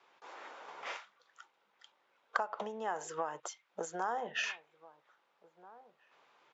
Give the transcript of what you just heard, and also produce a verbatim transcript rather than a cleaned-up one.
Как меня звать, знаешь?